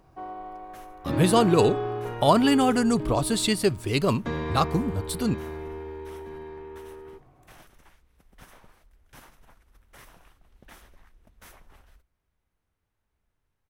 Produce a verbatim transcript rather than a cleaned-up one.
అమెజాన్లో ఆన్లైన్ ఆర్డర్ను ప్రాసెస్ చేసే వేగం నాకు నచ్చుతుంది.